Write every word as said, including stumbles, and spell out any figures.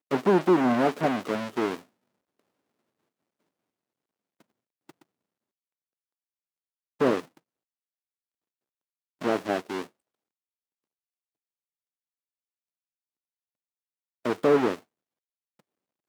我不一定，你要看你工作。对，要插电。哦，都有。